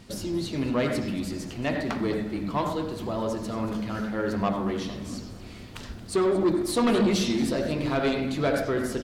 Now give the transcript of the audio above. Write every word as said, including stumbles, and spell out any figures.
serious human rights abuses connected with the conflict as well as its own counterterrorism operations. So with so many issues, I think having two experts such